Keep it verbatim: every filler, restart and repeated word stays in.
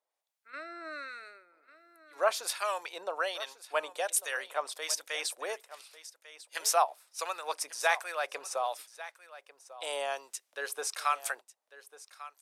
He rushes home in the rain, and when he gets there, he comes face to face with himself. Someone that looks exactly like himself. And there's this confront. There's this